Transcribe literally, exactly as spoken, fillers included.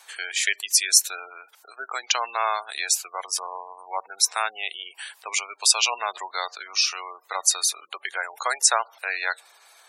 Świetlic jest wykończona, jest w bardzo ładnym stanie i dobrze wyposażona. Druga już prace dobiegają końca. Jak